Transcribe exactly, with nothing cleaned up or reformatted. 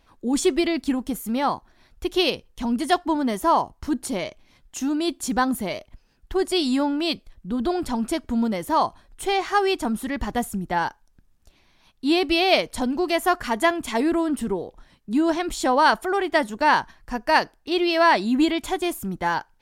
오십 일을 기록했으며 특히 경제적 부문에서 부채, 주 및 지방세, 토지 이용 및 노동정책 부문에서 최하위 점수를 받았습니다. 이에 비해 전국에서 가장 자유로운 주로 뉴햄프셔와 플로리다주가 각각 일 위와 이 위를 차지했습니다.